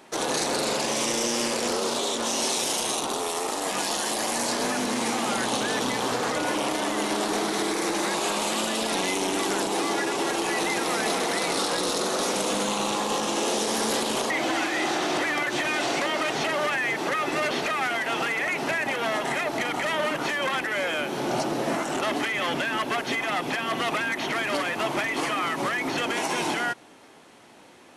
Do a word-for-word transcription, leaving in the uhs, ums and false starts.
Now bunching up down the back straightaway. The pace car brings them into turn.